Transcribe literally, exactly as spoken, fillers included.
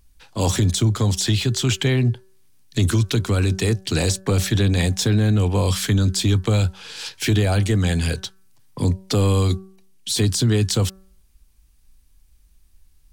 auch in Zukunft sicherzustellen, in guter Qualität, leistbar für den Einzelnen, aber auch finanzierbar für die Allgemeinheit. Und da setzen wir jetzt auf